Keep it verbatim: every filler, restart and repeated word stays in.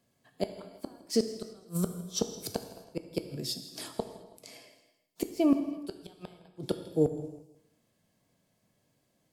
θα άξιζε το να δώσω αυτά τα οποία κέρδισε. Τι σημαίνει αυτό για μένα που το ακούω?